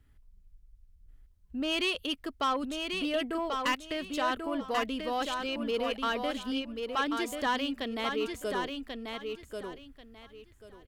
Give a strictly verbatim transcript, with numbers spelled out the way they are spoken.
मेरे इक pouch Beardo active charcoal body wash दे मेरे आर्डर गी पंज स्टारें कन्नै रेट करो।